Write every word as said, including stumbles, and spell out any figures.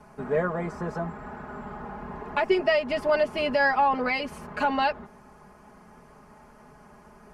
Their racism? I think they just want to see their own race come up.